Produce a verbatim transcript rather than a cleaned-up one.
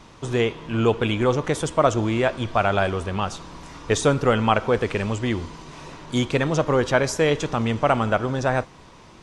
de lo peligroso que esto es para su vida y para la de los demás. Esto dentro del marco de Te Queremos Vivo. Y queremos aprovechar este hecho también para mandarle un mensaje a